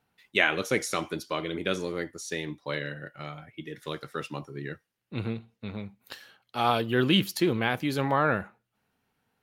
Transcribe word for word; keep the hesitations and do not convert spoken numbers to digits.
Yeah, it looks like something's bugging him. He doesn't look like the same player uh, he did for like the first month of the year. Mm-hmm, mm-hmm. Uh, your Leafs too, Matthews and Marner.